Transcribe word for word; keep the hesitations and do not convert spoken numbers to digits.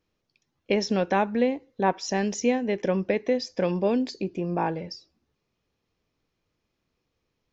És notable l'absència de trompetes, trombons i timbales.